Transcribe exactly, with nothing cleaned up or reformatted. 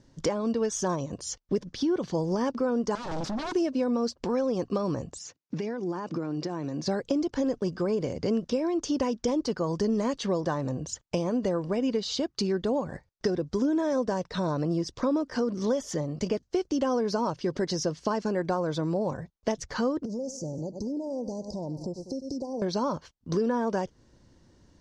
down to a science, with beautiful lab-grown diamonds worthy of your most brilliant moments. Their lab-grown diamonds are independently graded and guaranteed identical to natural diamonds, and they're ready to ship to your door. Go to Blue Nile dot com and use promo code LISTEN to get fifty dollars off your purchase of five hundred dollars or more. That's code LISTEN at Blue Nile dot com for fifty dollars off. Blue Nile dot com